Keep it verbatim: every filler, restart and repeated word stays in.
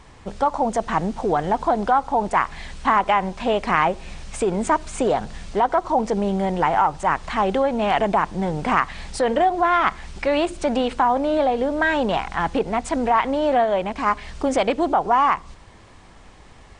ก็คงจะผันผวนแล้วคนก็คงจะพากันเทขายสินทรัพย์เสี่ยงแล้วก็คงจะมีเงินไหลออกจากไทยด้วยในระดับหนึ่งค่ะส่วนเรื่องว่ากรีซจะดีฟอลต์หนี้อะไรหรือไม่เนี่ยผิดนัดชำระหนี้เลยนะคะคุณเสรีพูดบอกว่า